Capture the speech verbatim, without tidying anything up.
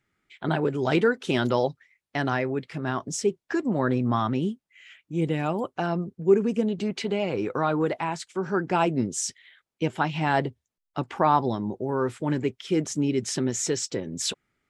And I would light her candle and I would come out and say, good morning, mommy. You know, um, what are we going to do today? Or I would ask for her guidance if I had a problem or if one of the kids needed some assistance.